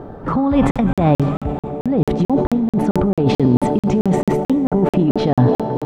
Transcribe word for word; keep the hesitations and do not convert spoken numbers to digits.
Call it a day. Lift your payments operations into a sustainable future.